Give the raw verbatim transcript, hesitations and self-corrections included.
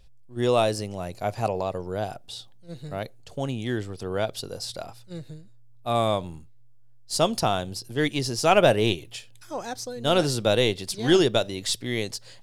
realizing like I've had a lot of reps, mm-hmm. right? twenty years worth of reps of this stuff. Mm-hmm. Um, sometimes very easy. It's not about age. Oh, absolutely. None not. of this is about age. It's yeah. really about the experience